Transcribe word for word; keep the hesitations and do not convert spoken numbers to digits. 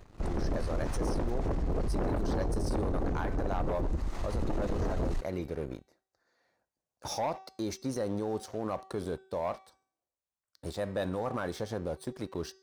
ez a recesszió, a ciklikus recessziónak általában az a tulajdonsága, hogy elég rövid. hat és tizennyolc hónap között tart, és ebben normális esetben a ciklikus